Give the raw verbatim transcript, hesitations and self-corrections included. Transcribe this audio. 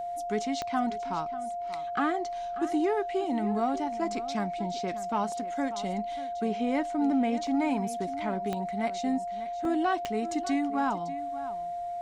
British counterparts. And with the European and World Athletic Championships fast approaching, we hear from the major names with Caribbean connections who are likely to do well.